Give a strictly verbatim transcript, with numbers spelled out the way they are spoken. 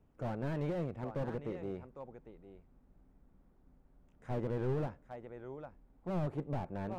ก่อนหน้านี้ก็เห็นทำตัวปกติดีทำตัวปกติดีใครจะไปรู้ล่ะใครจะไปรู้ล่ะว่าเราคิดแบบนั้น